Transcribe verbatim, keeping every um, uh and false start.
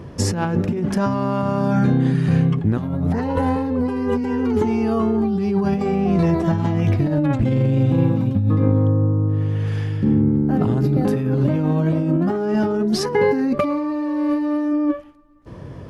sad guitar. Know that I'm with you the only way that I can be, until you're in my arms again.